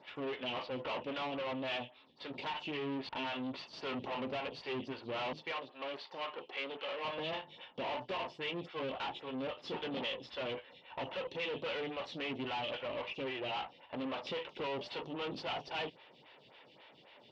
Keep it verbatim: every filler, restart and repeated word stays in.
fruit now, so I've got a banana on there, some cashews and some pomegranate seeds as well. To be honest, most of the time I put peanut butter on there, but I've got a thing for actual nuts at the minute, so I'll put peanut butter in my smoothie later, but I'll show you that. And then my typical supplements that I take,